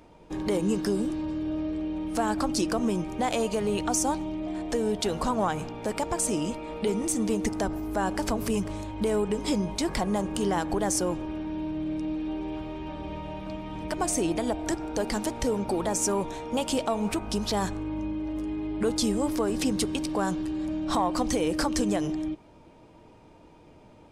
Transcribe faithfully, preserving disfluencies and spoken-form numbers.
để nghiên cứu. Và không chỉ có mình Naegeli Oxford, từ trưởng khoa ngoại tới các bác sĩ đến sinh viên thực tập và các phóng viên đều đứng hình trước khả năng kỳ lạ của Dazo. Các bác sĩ đã lập tức tới khám vết thương của Dazo ngay khi ông rút kiếm ra. Đối chiếu với phim chụp X quang, họ không thể không thừa nhận